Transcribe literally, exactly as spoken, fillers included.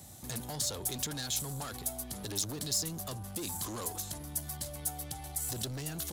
and also international market that is witnessing a big growth. The demand for